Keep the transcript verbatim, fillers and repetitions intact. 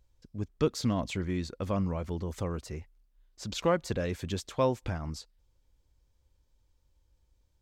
with books and arts reviews of unrivaled authority. Subscribe today for just twelve pounds.